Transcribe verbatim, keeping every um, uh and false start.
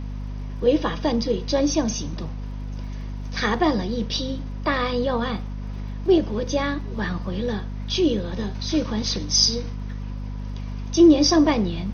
违法犯罪专项行动，查办了一批大案要案，为国家挽回了巨额的税款损失。今年上半年，